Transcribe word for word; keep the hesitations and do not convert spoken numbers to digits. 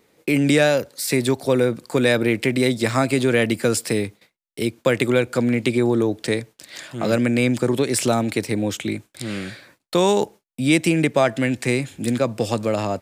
India से जो collaborated या यहाँ के जो रेडिकल्स थे, एक पर्टिकुलर कम्युनिटी के वो लोग थे, अगर मैं नेम करूँ तो इस्लाम के थे मोस्टली। तो ये तीन डिपार्टमेंट थे जिनका बहुत बड़ा हाथ